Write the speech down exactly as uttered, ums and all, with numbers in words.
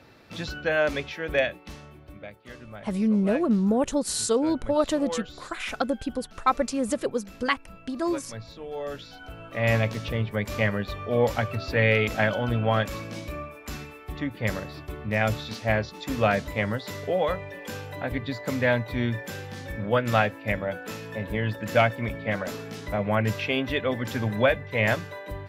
Just uh, make sure that... Back here to my Have you select, no immortal soul porter that you crush other people's property as if it was black beetles? Select my source, and I could change my cameras, or I could say I only want two cameras. Now it just has two live cameras, or I could just come down to one live camera, and here's the document camera. If I want to change it over to the webcam,